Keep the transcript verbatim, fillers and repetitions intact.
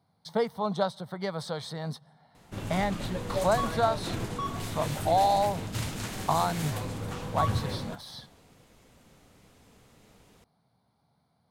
He's faithful and just to forgive us our sins and to cleanse us from all unrighteousness.